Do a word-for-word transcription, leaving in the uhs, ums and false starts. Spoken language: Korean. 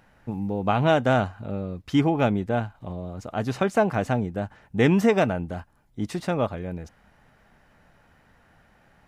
뭐 망하다, 어, 비호감이다, 어, 아주 설상가상이다, 냄새가 난다. 이 추천과 관련해서.